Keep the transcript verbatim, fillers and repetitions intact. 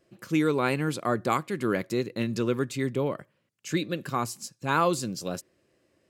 Clear aligners are doctor-directed and delivered to your door. Treatment costs thousands less.